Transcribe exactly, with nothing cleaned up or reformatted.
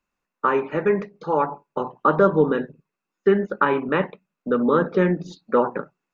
I haven't thought of other women since I met the merchant's daughter.